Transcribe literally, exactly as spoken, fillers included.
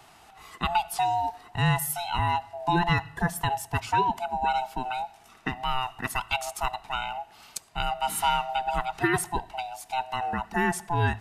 I need to uh, see uh, the other custom Spectrum people waiting for me. And uh, as I exit on the plane, and this um, maybe have a passport, please. Give them my passport.